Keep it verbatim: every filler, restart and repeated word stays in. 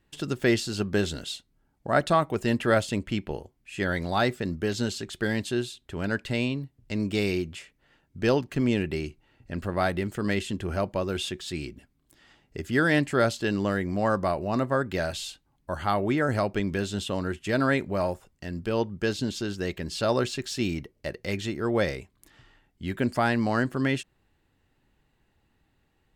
to the Faces of Business, where I talk with interesting people, sharing life and business experiences to entertain, engage, build community, and provide information to help others succeed. If you're interested in learning more about one of our guests or how we are helping business owners generate wealth and build businesses they can sell or succeed at Exit Your Way, you can find more information